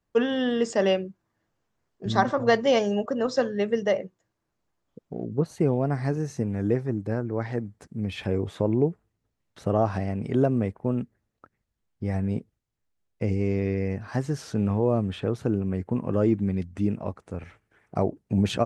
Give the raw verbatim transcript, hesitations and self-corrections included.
كل سلام. مش عارفة مم. بجد، يعني ممكن نوصل للليفل ده امتى؟ وبصي، هو انا حاسس ان الليفل ده الواحد مش هيوصل له بصراحة، يعني الا لما يكون، يعني إيه، حاسس ان هو مش هيوصل لما يكون قريب من الدين اكتر، او مش